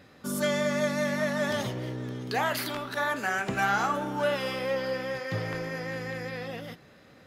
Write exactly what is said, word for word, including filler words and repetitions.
Dahlukana nawe